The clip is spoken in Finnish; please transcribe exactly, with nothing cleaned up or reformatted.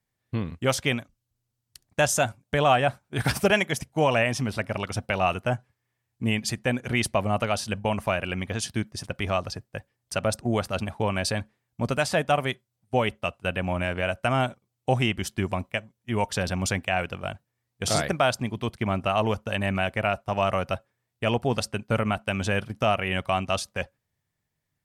Hmm. Joskin tässä pelaaja, joka todennäköisesti kuolee ensimmäisellä kerralla, kun se pelaa tätä, niin sitten respawnaa takaisin sille bonfirelle, mikä se sytytti sieltä pihalta sitten. Sä pääset uudestaan sinne huoneeseen. Mutta tässä ei tarvi voittaa tätä demonia vielä. Tämä ohi pystyy vaan kä- juokseen semmoiseen käytävään. Jos sä sitten pääset niinku tutkimaan tätä aluetta enemmän ja keräät tavaroita, ja lopulta sitten törmäät tämmöiseen ritaariin, joka antaa sitten